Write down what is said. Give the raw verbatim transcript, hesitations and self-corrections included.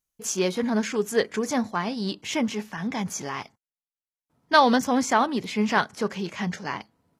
企业宣传的数字逐渐怀疑甚至反感起来。那我们从小米的身上就可以看出来，